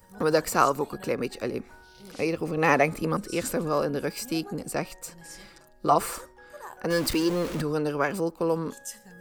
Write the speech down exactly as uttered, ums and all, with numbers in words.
Wat ik zelf ook een klein beetje, allee, als je erover nadenkt, iemand eerst en vooral in de rug steken, is echt laf. En een tweede, door een wervelkolom